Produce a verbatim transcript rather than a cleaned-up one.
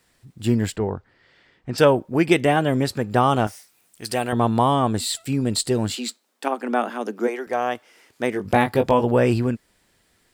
junior store. And so we get down there, Miss McDonough is down there. My mom is fuming still, and she's talking about how the grader guy made her back up all the way. He wouldn't